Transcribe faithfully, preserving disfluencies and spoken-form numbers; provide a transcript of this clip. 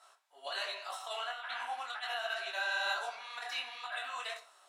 ولئن أخرنا عنهم العذاب إلى أمة معدودة